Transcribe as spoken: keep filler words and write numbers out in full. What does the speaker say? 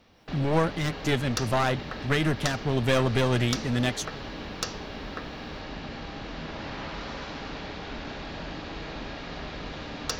more active and provide greater capital availability in the next